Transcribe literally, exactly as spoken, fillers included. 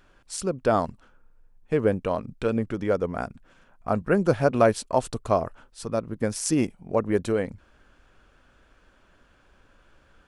"Slip down," he went on, turning to the other man, "and bring the headlights off the car so that we can see what we are doing."